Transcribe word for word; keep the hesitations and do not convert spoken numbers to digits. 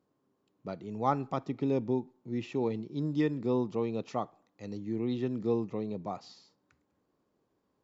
but in one particular book we show an Indian girl drawing a truck and a Eurasian girl drawing a bus